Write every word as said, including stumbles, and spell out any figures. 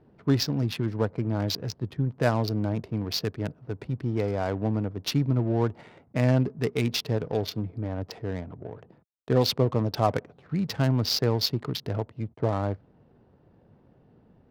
Recently, she was recognized as the two thousand nineteen recipient of the P P A I Woman of Achievement Award and the H. Ted Olson Humanitarian Award. Daryl spoke on the topic, Three Timeless Sales Secrets to Help You Thrive.